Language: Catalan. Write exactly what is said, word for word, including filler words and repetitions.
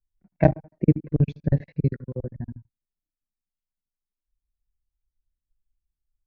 Cap tipus de figura.